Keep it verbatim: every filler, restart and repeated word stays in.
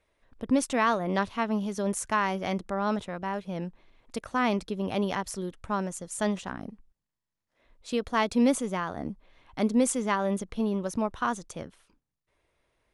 But Mister Allen, not having his own sky and barometer about him, declined giving any absolute promise of sunshine. She applied to Missus Allen, and Missus Allen's opinion was more positive.